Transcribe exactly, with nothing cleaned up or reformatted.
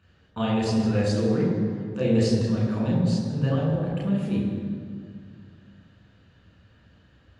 I listen to their story, they listen to my comments, and then I walk up to my feet.